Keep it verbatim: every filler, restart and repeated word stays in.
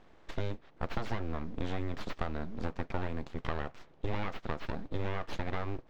Czyli, a co ze mną, jeżeli nie przestanę za te kolejne kilka lat? Ile ja stracę? Ile ja przegram